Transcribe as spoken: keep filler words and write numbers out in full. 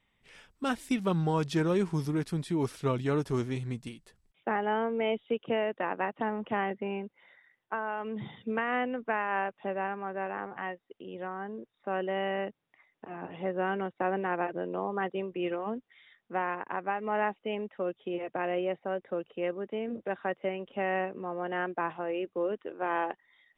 مسیر و ماجرای حضورتون توی استرالیا رو توضیح میدید. سلام، مرسی که دعوتم کردین. من و پدر مادرم از ایران سال هزار و نهصد و نود و نه اومدیم بیرون و اول ما رفتیم ترکیه. برای یه سال ترکیه بودیم به خاطر اینکه مامانم بهایی بود و